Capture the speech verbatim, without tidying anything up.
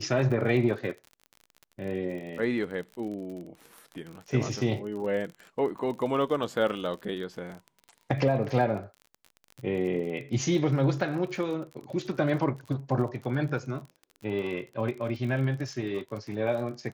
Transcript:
¿sabes? De Radiohead. Eh... Radiohead, uff, tiene unos temas sí, sí, sí. muy buenos. Oh, ¿cómo, ¿Cómo no conocerla? Ok, o sea... Ah, claro, claro. Eh, y sí, pues me gustan mucho, justo también por, por lo que comentas, ¿no? Eh, or, originalmente se consideraron, se